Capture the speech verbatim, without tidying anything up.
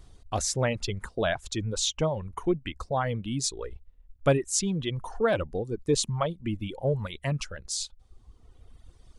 A slanting cleft in the stone could be climbed easily, but it seemed incredible that this might be the only entrance.